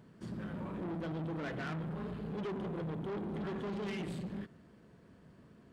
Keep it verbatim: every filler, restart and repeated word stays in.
o doutor Delegado, o doutor Promotor e o doutor Juiz.